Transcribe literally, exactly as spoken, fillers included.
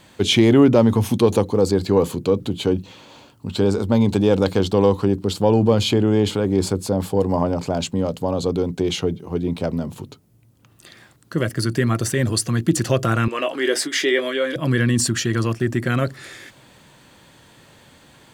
hogy sérült, de amikor futott, akkor azért jól futott, úgyhogy, úgyhogy ez, ez megint egy érdekes dolog, hogy itt most valóban sérülés, vagy egész egyszerűen formahanyatlás miatt van az a döntés, hogy, hogy inkább nem fut. Következő témát azt én hoztam, egy picit határán van, amire szüksége van, amire nincs szükség az atlétikának.